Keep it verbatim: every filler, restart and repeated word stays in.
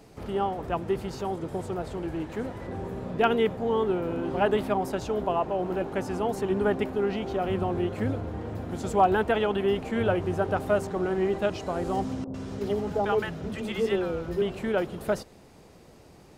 Client en termes d'efficience de consommation du véhicule. Dernier point de vraie différenciation par rapport au modèle précédent, c'est les nouvelles technologies qui arrivent dans le véhicule, que ce soit à l'intérieur du véhicule avec des interfaces comme le M V Touch par exemple, qui vont permettre d'utiliser le véhicule avec une facilité.